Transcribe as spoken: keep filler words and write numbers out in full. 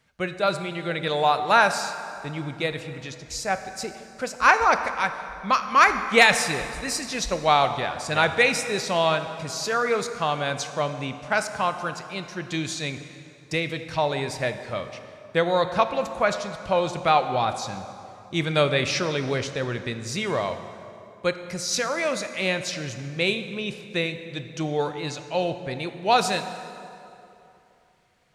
But it does mean you're going to get a lot less than you would get if you would just accept it. See, Chris, I thought, I, my, my guess is, this is just a wild guess, and I base this on Caserio's comments from the press conference introducing David Culley as head coach. There were a couple of questions posed about Watson, even though they surely wish there would have been zero. But Caserio's answers made me think the door is open. It wasn't,